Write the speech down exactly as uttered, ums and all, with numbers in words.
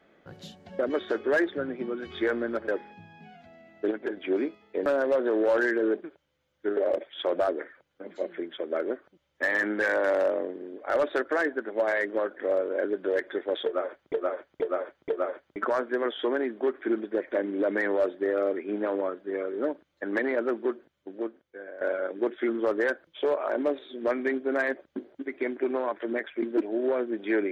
I was surprised when he was the chairman of the Philippine jury. And I was awarded as a Saudagar, for Fig Saudagar. And uh, I was surprised that why I got uh, as a director for Saudagar. Because there were so many good films that time. Lame was there, Hina was there, you know, and many other good good uh, good films were there. So I was wondering when I came to know after next week that who was the jury.